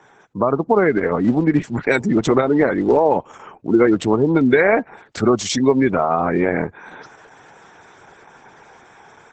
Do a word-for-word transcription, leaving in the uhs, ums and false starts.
말을 똑바로 해야 돼요. 이분들이 우리한테 요청하는 게 아니고 우리가 요청을 했는데 들어주신 겁니다. 예.